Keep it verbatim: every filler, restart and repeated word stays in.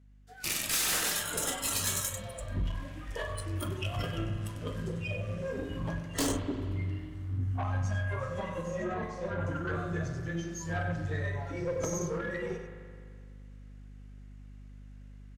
Division seven today.